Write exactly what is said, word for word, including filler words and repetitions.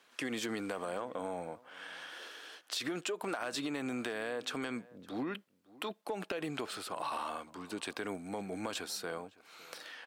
기운이 좀 있나 봐요. 어. 지금 조금 나아지긴 했는데 처음엔 물 뚜껑 따림도 없어서 아 물도 제대로 못, 못 마셨어요.